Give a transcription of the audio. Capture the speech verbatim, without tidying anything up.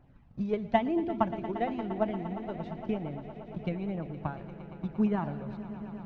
y el talento particular y el lugar en el mundo que ellos tienen y que vienen a ocupar, y cuidarlos.